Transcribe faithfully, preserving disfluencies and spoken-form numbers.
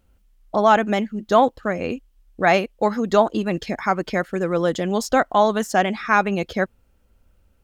a lot of men who don't pray, right, or who don't even care, have a care for the religion, will start all of a sudden having a care